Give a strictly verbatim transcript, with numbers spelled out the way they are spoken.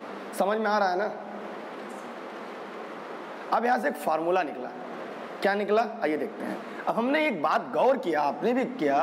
समझ में आ रहा है ना। अब यहां से एक फार्मूला निकला, क्या निकला आइए देखते हैं। अब हमने एक बात गौर किया, आपने भी किया